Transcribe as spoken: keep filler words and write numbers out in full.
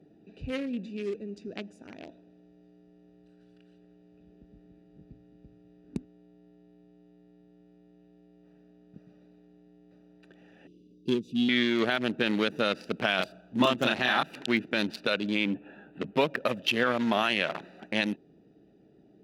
carried you into exile. If you haven't been with us the past month and a half, we've been studying the book of Jeremiah. And